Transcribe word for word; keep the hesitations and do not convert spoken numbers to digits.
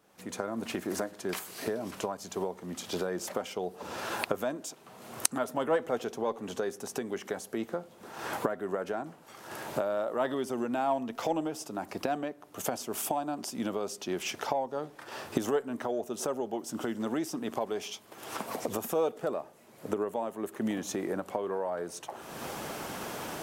I'm the Chief Executive here. I'm delighted to welcome you to today's special event. Now, it's my great pleasure to welcome today's distinguished guest speaker, Raghu Rajan. Uh, Raghu is a renowned economist and academic, professor of finance at the University of Chicago. He's written and co-authored several books, including the recently published The Third Pillar, The Revival of Community in a Polarized